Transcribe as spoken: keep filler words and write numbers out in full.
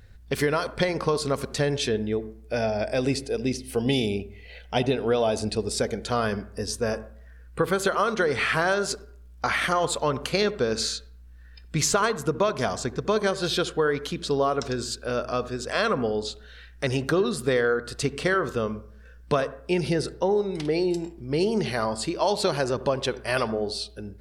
If you're not paying close enough attention, you'll uh, at least at least for me, I didn't realize until the second time, is that Professor Andre has a house on campus besides the bug house. Like the bug house is just where he keeps a lot of his uh, of his animals, and he goes there to take care of them. But in his own main main house, he also has a bunch of animals and